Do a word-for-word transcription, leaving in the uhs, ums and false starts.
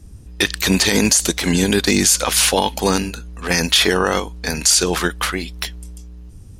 It contains the communities of Falkland, Ranchero, and Silver Creek.